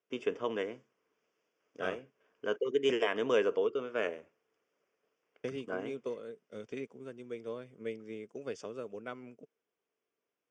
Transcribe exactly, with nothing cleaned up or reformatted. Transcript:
ty truyền thông đấy. Đấy, Ờ. là tôi cứ đi làm đến mười giờ tối tôi mới về. Thế thì cũng Đấy. như tôi, ờ, thế thì cũng gần như mình thôi. Mình thì cũng phải sáu giờ bốn năm cũng